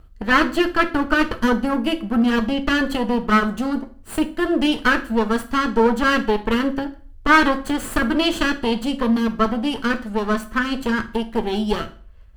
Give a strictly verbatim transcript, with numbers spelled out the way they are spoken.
राज्य घट्टो-घट्ट औद्योगिक बुनियादी ढांचे के बावजूद सिक्किम की अर्थव्यवस्था दो हज़ार के परंत भारत च सबने शा तेजी कन्नै बधदी अर्थव्यवस्थाएं चा एक रही है।